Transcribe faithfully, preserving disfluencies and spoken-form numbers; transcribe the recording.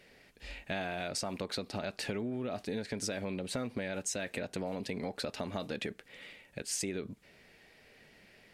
Eh, samt också att jag tror att, jag ska inte säga hundra procent, men jag är rätt säker att det var någonting också att han hade typ ett sido